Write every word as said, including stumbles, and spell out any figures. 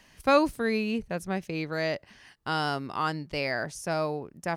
Faux Free, that's my favorite um, on there. So definitely